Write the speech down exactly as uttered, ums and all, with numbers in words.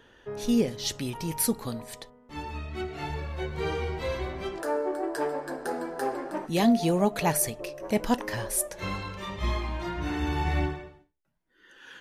Hier spielt die Zukunft. Young Euro Classic, der Podcast.